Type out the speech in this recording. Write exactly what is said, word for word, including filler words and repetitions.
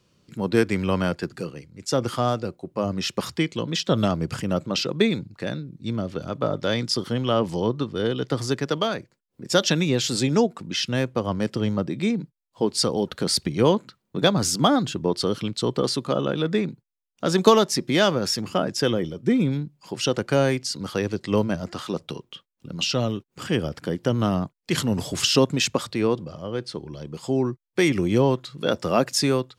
מתמודד עם לא מעט אתגרים. מצד אחד, הקופה המשפחתית לא משתנה מבחינת משאבים, כן? אמא ואבא עדיין צריכים לעבוד ולתחזק את הבית. מצד שני, יש זינוק בשני פרמטרים מדאיגים, הוצאות כספיות, וגם הזמן שבו צריך למצוא תעסוקה לילדים. אז עם כל הציפייה והשמחה אצל הילדים, חופשת הקיץ מחייבת לא מעט החלטות. למשל, בחירת קייטנה, תכנון חופשות משפחתיות בארץ או אולי בחול, פעילויות ואטרקציות,